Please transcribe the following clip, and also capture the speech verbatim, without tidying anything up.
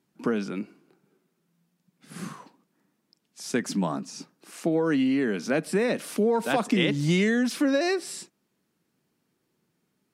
prison. Six months. Four years. That's it. Four That's fucking it? years for this?